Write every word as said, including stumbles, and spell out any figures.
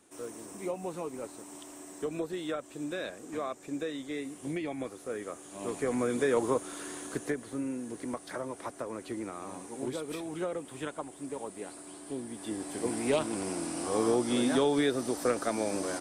여기는. 연못은 어디 갔어? 연못이 이 앞인데, 이 앞인데 이게 분명히 연못이었어, 여기가. 어. 이렇게 연못인데 여기서 그때 무슨 뭐 막 자란 거 봤다거나 기억이 나. 어, 우리가 그럼 우리가 그럼 도시락 까먹은 데가 어디야? 여기지. 여기 위야? 음. 여기 여 위에서 독서랑 까먹은 거야.